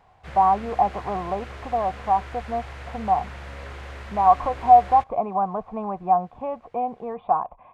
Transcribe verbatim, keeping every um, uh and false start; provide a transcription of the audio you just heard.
value as it relates to their attractiveness to men. Now, a quick heads up to anyone listening with young kids in earshot.